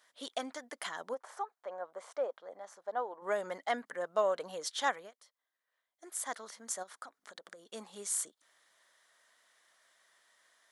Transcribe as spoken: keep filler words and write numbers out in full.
He entered the cab with something of the stateliness of an old Roman emperor boarding his chariot, and settled himself comfortably in his seat.